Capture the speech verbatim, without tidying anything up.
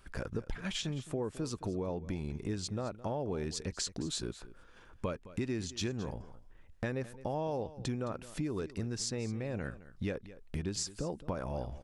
The passion for physical well-being is not always exclusive, but it is general. And if all do not feel it in the same manner, yet it is felt by all.